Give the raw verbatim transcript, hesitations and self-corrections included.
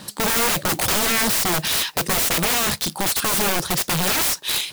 avec nos croyances, avec nos savoirs qui construisons notre expérience.